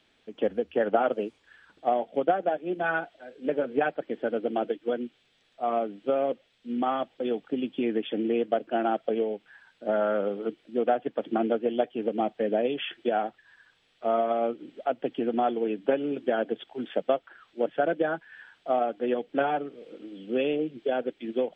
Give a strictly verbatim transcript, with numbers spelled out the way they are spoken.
کردار دی خدا دا غینا لږه زیاته کې سره زما د ژوند ز ما په یو کلی کې د شنلې برکانا په یو یو داسې پسمانده ضلع کې زما پیدایش بیا اته کې زما لوی دل بیا د سکول سبق وسره بیا د یو پلار زوی بیا د پیزو